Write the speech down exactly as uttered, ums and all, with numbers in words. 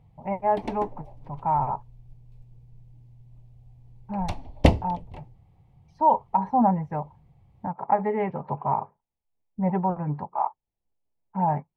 エアーズロックとか、はい。あ、そう、あ、そうなんですよ。なんかアデレードとか、メルボルンとか、はい。